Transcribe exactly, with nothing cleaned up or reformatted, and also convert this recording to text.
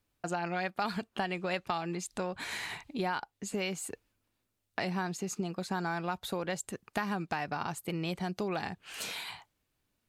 tasa-arvo epä, tai niin kuin epäonnistuu. Ja siis ihan siis niin kuin sanoin lapsuudesta tähän päivään asti niitähän tulee.